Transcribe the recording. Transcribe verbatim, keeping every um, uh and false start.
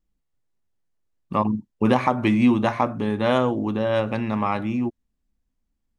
آه، وده حب دي وده حب ده وده غنى مع دي.